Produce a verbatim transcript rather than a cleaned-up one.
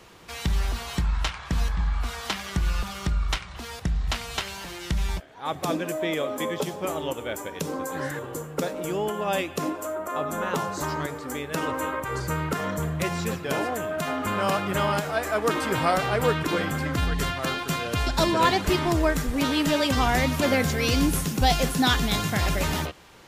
I'm, I'm going to be on, because you put a lot of effort into this, but you're like a mouse trying to be an elephant. It's just wrong. No, you know, I, I work too hard. I work way too freaking hard for this. A lot of people work really, really hard for their dreams, but it's not meant for everybody.